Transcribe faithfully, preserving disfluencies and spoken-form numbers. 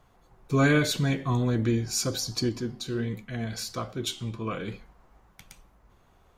Players may only be substituted during a stoppage in play.